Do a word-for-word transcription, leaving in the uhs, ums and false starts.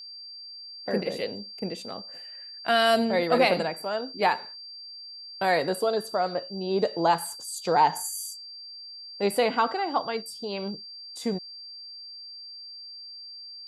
Perfect. Condition, conditional. Um, Are you ready okay. for the next one? Yeah. All right. This one is from Need Less Stress. They say, how can I help my team to